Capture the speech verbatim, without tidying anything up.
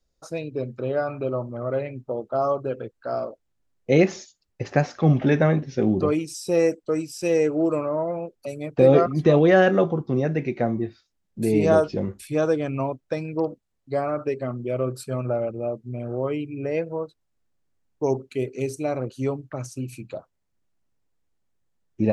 hacen y te entregan de los mejores encocados de pescado. Es, estás completamente seguro. Estoy, se- estoy seguro, ¿no? En Te este doy- te caso, voy a dar la oportunidad de que cambies de, de fíjate, opción. fíjate que no tengo ganas de cambiar opción, la verdad. Me voy lejos porque es la región pacífica.